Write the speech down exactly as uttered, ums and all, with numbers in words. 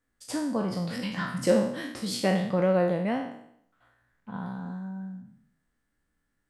수천 거리 정도 나오죠. 두 시간을 걸어가려면. 아,